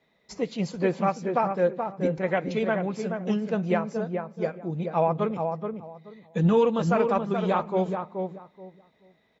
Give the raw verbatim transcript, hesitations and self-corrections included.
Este cinci sute de frați, Tată, dintre care cei mai mulți sunt încă în viață, iar unii au adormit. În urmă s-a arătat lui Iacov